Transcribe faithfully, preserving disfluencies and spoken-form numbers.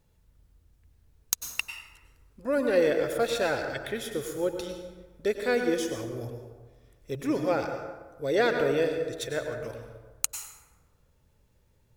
Bronya yɛ afahyɛ a Akristofoɔ di de ka Yesu awo. Eduru hɔ a wɔyɛ adɔyɛ de kyerɛ ɔdɔ.